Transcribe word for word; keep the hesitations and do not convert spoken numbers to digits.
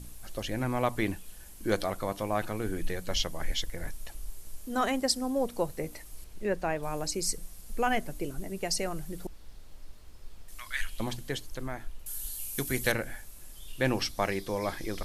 Tosiaan nämä Lapin yöt alkavat olla aika lyhyitä jo tässä vaiheessa kevättä. No entäs nuo muut kohteet yötaivaalla, siis planeettatilanne, mikä se on nyt? No ehdottomasti tietysti tämä Jupiter-Venus-pari tuolla ilta